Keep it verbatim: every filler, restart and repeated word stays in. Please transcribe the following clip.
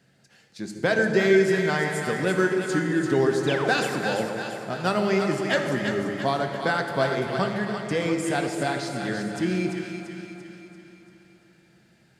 Just better days and nights delivered to your doorstep. Best of all, uh, not only is every movie product backed by a hundred day satisfaction guarantee,